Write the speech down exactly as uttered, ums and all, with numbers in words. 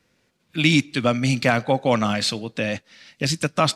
liittyvän mihinkään kokonaisuuteen. Ja sitten taas